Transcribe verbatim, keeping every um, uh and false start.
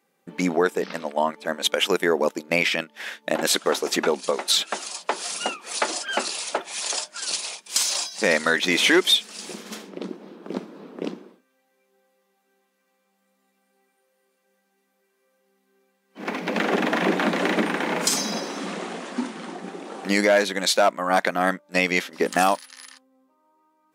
be worth it in the long term, especially if you're a wealthy nation. And this, of course, lets you build boats. Okay, merge these troops. You guys are going to stop Moroccan Army Navy from getting out.